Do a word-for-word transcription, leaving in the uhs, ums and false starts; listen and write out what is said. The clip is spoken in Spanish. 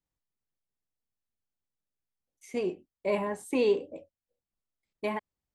Sí, es así.